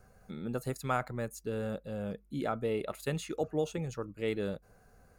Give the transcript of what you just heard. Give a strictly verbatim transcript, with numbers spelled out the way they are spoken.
dat heeft te maken met de uh, I A B-advertentieoplossing, een soort brede